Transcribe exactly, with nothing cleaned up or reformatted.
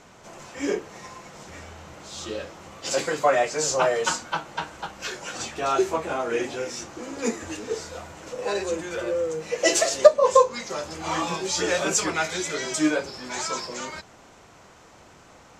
Shit. That's pretty funny, actually. This is hilarious. God, fucking outrageous. Why did you do that? It's just oh shit, that's someone knocked into it. Do that to be nice so funny.